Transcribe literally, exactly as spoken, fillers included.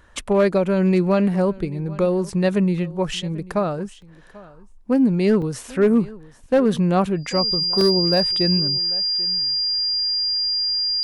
Each boy got only one helping, and the bowls never needed washing because, when the meal was through, there was not a drop of gruel left in them.